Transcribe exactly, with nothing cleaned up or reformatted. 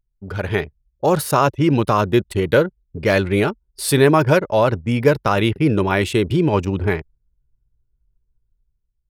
گھر ہیں اور ساتھ ہی متعدد تھیٹر، گیلریاں، سنیما گھر اور دیگر تاریخی نمائشیں بھی موجود ہیں۔